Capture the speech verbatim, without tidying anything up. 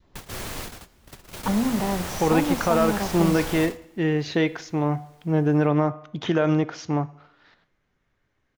Ama ben son Oradaki karar insanlara konuş. kısmındaki e, şey kısmı, ne denir ona? İkilemli kısmı.